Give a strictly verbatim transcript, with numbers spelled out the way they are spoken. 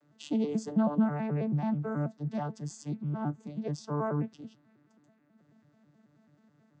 She is an honorary member of the Delta Sigma Theta sorority.